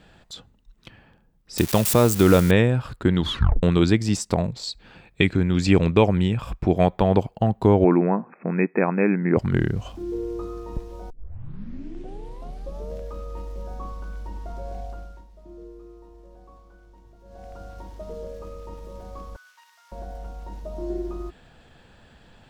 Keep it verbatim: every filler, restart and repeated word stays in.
C'est en face de la mer que nous ferons nos existences et que nous irons dormir pour entendre encore au loin son éternel murmure.